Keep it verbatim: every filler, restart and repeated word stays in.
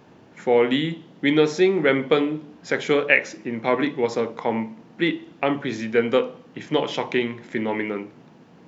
For Lee, witnessing rampant sexual acts in public was a complete unprecedented, if not shocking, phenomenon.